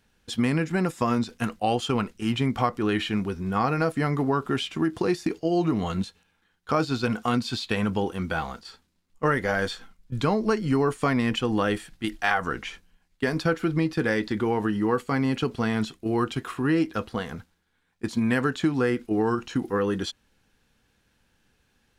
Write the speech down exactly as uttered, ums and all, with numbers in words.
It's management of funds and also an aging population with not enough younger workers to replace the older ones causes an unsustainable imbalance. All right, guys, don't let your financial life be average. Get in touch with me today to go over your financial plans or to create a plan. It's never too late or too early to start.